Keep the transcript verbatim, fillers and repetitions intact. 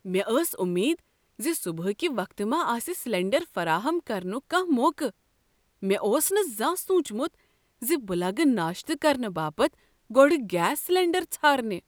مےٚ ٲس امید ز صبحٲکہ وقتہٕ ما آسہ سلنڈر فراہم کرنک کانٛہہ موقعہٕ۔ مےٚ اوس نہٕ زانٛہہ سوچمت ز بہٕ لگہٕ ناشتہٕ کرنہٕ باپتھ گۄڈٕ گیس سلنڈر ژھارنہ۔